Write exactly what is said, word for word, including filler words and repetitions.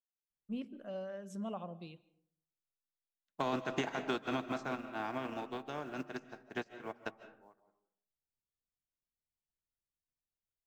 ميل آه، زمالة عربية. اه، انت في حد قدامك مثلا عمل الموضوع ده، ولا انت لسه هتدرس لوحدك في الحوار ده؟